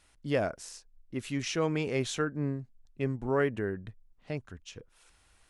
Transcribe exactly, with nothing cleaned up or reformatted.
Yes, if you show me a certain embroidered handkerchief.